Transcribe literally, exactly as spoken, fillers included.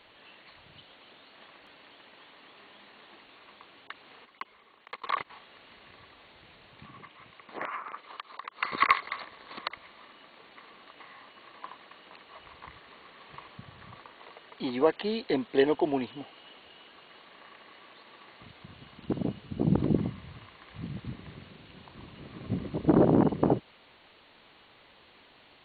Y yo aquí en pleno comunismo.